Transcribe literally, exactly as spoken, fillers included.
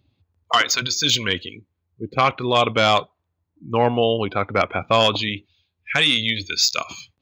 All right, so decision making. We talked a lot about normal. We talked about pathology. How do you use this stuff?